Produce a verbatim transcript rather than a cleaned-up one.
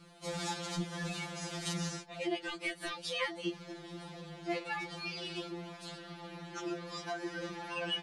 Gonna go get some candy.